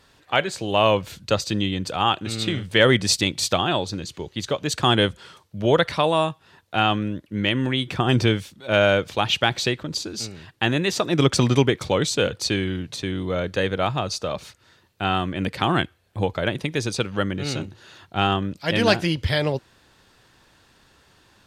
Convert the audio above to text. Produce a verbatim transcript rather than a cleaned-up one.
I just love Dustin Nguyen's art. And there's mm. two very distinct styles in this book. He's got this kind of watercolor, um, memory kind of uh, flashback sequences. Mm. And then there's something that looks a little bit closer to to uh, David Aja's stuff um, in the current Hawkeye. Don't you think there's a sort of reminiscent? Mm. Um, I do like that. the panel